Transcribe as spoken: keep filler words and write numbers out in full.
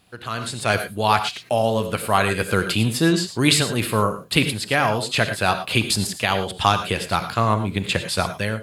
time since I've watched all of the Friday the thirteenths. Recently for Tapes and Scowls, check us out, capes and scowls podcast dot com. You can check us out there.